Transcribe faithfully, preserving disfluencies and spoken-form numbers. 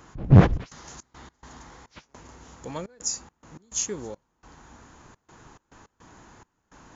помогать ничего.